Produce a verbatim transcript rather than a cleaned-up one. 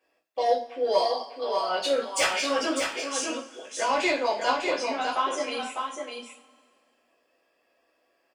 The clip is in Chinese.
包括呃就是假设就是假设就是，然后这个时候我们在火星上发现了一发现了一